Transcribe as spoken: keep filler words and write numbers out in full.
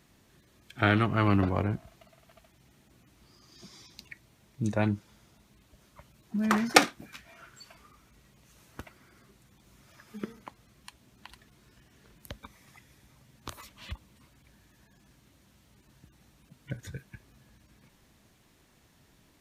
I know, I went and bought it. I'm done. Where is it? That's it.